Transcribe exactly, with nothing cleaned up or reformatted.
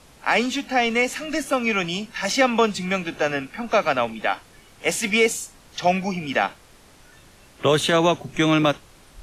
아인슈타인의 상대성 이론이 다시 한번 증명됐다는 평가가 나옵니다. 에스비에스 정구희입니다. 러시아와 국경을 맞